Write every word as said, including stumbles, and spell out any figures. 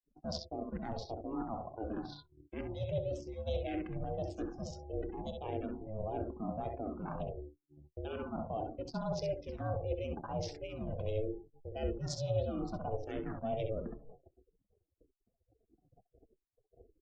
as as one of us. And even assuming that tremendous success in any kind of new work or record college, no number four, it's all safe to know eating ice cream with you, that this game is also considered very good.